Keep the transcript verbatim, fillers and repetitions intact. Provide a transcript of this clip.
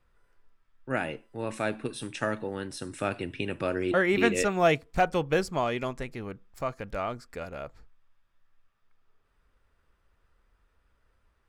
Right. Well, if I put some charcoal in some fucking peanut butter, or even some like Pepto-Bismol, you don't think it would fuck a dog's gut up?